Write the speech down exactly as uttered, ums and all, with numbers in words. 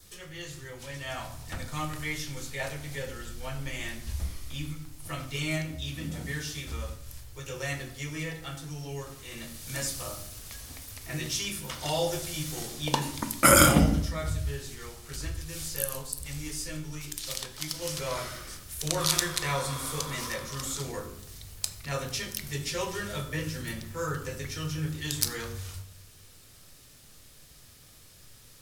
of Israel went out, and the congregation was gathered together as one man, even from Dan even to Beersheba, with the land of Gilead unto the Lord in Mizpah. And the chief of all the people, even all the tribes of Israel, presented themselves in the assembly of the people of God, four hundred thousand footmen that drew sword. Now the, ch- the children of Benjamin heard that the children of Israel